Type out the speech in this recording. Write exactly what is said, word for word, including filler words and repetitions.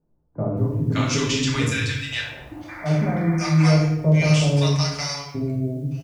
Că am și reușit ce mai înțelegem din el. Acum mi-a luat fata ca